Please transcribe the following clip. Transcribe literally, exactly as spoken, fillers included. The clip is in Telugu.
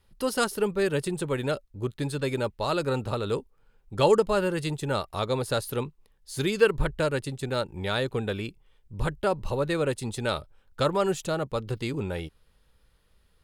తత్వశాస్త్రంపై రచించబడిన గుర్తించదగిన పాల గ్రంథాలలో గౌడపాద రచించిన ఆగమశాస్త్రం, శ్రీధర్ భట్ట రచించిన న్యాయకుండలి, భట్ట భవదేవ రచించిన కర్మానుష్ఠాన పద్ధతి ఉన్నాయి.